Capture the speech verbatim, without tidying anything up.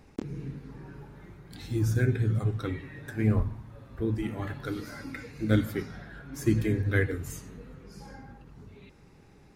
He sent his uncle Creon to the oracle at Delphi, seeking guidance.